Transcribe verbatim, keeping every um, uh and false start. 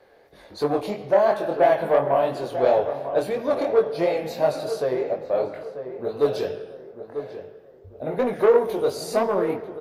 So we'll keep that at the back of our minds as well, as we look at what James has to say about religion. And I'm going to go to the summary